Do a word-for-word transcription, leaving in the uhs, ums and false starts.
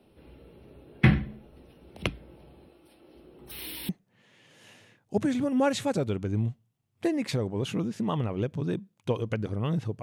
Ο οποίος λοιπόν μου άρεσε η φάτσα τώρα, παιδί μου. Δεν ήξερα εγώ ποδόσφαιρο, δεν θυμάμαι να βλέπω. Δεν, το, πέντε χρονών δεν θα